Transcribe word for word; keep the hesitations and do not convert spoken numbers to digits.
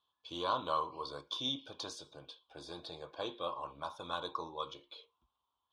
Peano was a key participant, presenting a paper on mathematical logic.